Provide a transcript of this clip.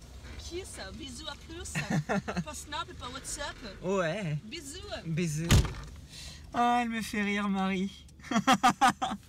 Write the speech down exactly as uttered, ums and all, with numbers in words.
Kiss, bisous à plus. Pas Snap et pas WhatsApp. Ouais. Bisous. Bisous. Ah, elle me fait rire, Marie.